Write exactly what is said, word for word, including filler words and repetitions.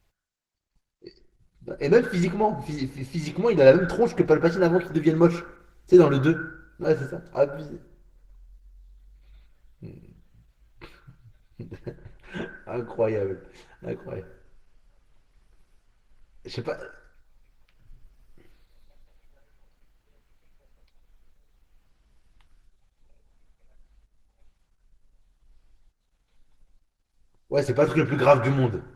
Et même physiquement, phys- physiquement, il a la même tronche que Palpatine avant qu'il devienne moche. Tu sais, dans le deux. Ouais, c'est ça. Abusé. Incroyable. Incroyable. Je sais pas. Ouais, c'est pas le truc le plus grave du monde.